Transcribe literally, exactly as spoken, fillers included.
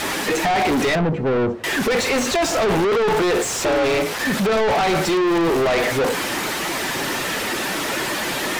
attack and damage rolls, which is just a little bit silly, though I do like the